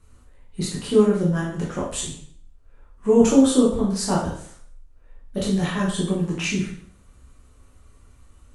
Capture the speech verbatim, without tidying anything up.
is the cure of the man with the dropsy, wrought also upon the Sabbath, but in the house of one of the chief